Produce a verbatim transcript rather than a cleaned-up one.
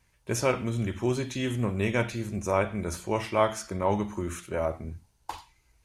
Deshalb müssen die positiven und negativen Seiten des Vorschlags genau geprüft werden.